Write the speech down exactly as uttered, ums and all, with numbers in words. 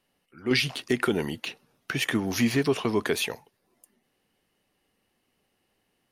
Logique économique, puisque vous vivez votre vocation.